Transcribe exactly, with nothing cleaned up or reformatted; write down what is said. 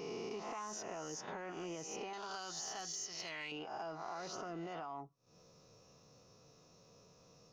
Dofasco is currently a standalone subsidiary of ArcelorMittal.